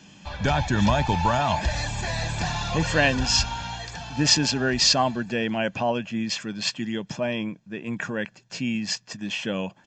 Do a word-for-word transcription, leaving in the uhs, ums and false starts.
Doctor Michael Brown. Hey, friends. This is a very somber day. My apologies for the studio playing the incorrect tease to this show.